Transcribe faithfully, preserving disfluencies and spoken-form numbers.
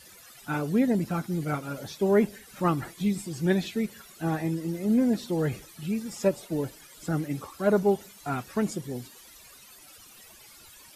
Uh, we're going to be talking about a, a story from Jesus' ministry. Uh, and, and in this story, Jesus sets forth some incredible uh, principles